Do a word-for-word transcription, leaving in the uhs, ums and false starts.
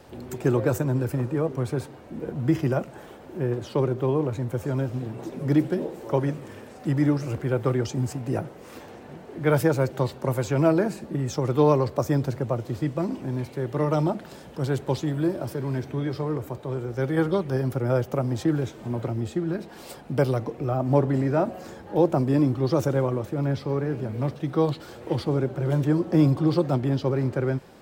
que lo que hacen en definitiva pues es vigilar eh, sobre todo las infecciones gripe, COVID y virus respiratorio sincitial. Gracias a estos profesionales y sobre todo a los pacientes que participan en este programa, pues es posible hacer un estudio sobre los factores de riesgo de enfermedades transmisibles o no transmisibles, ver la, la morbilidad o también incluso hacer evaluaciones sobre diagnósticos o sobre prevención e incluso también sobre intervención.